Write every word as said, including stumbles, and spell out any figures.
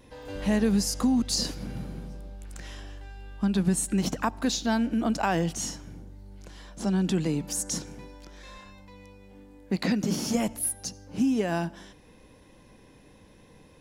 Herr, du bist gut und du bist nicht abgestanden und alt, sondern du lebst. Wir können dich jetzt hier